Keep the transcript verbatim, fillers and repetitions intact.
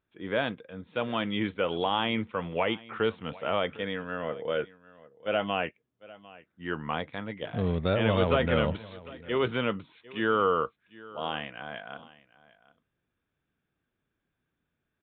event, and someone used a line from White Christmas. Oh, I can't even remember what it was. But I'm like, but I'm like, you're my kind of guy. Oh, that and it was like an obs- it was an obscure line. I, I